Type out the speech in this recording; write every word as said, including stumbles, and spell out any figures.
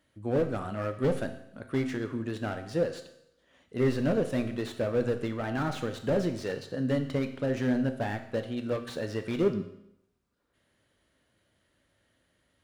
Gorgon, or a griffin, a creature who does not exist. It is another thing to discover that the rhinoceros does exist and then take pleasure in the fact that he looks as if he didn't.